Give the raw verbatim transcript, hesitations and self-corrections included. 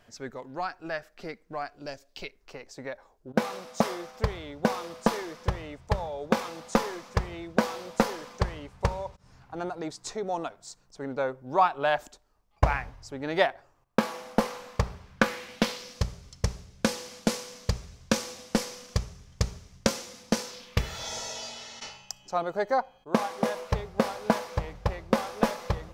So we've got right, left, kick, right, left, kick, kick. So you get one, two, three, one, two, three, four, one, two, three, one, two, three, four. And then that leaves two more notes. So we're going to do right, left, bang. So we're going to get. Time a bit quicker. Right, left, kick, right, left, kick, kick, right, left, kick.